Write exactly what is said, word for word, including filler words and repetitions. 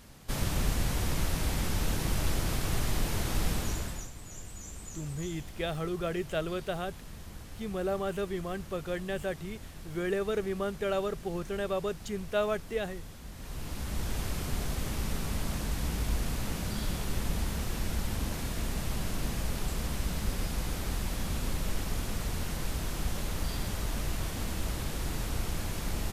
तुम्ही इतक्या हळू गाडी चालवत आहात की मला माझं विमान पकडण्यासाठी वेळेवर विमानतळावर पोहोचण्याबाबत चिंता वाटते आहे.